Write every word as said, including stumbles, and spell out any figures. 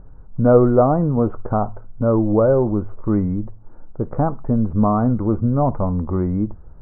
No line was cut, no whale was freed, the captain's mind was not on greed.